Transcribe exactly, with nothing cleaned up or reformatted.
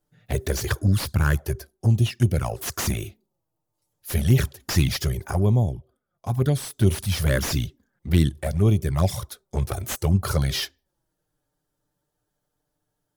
hat er sich ausbreitet und ist überall zu sehen. Vielleicht siehst du ihn auch einmal, aber das dürfte schwer sein, weil er nur in der Nacht und wenn es dunkel ist,